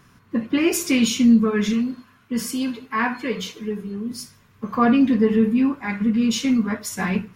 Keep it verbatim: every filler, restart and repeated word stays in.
The PlayStation version received "average" reviews according to the review aggregation website